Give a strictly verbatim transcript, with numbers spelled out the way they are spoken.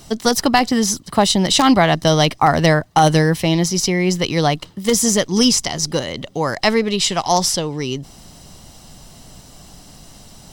let's go back to this question that Sean brought up, though. Like, are there other fantasy series that you're like, this is at least as good, or everybody should also read?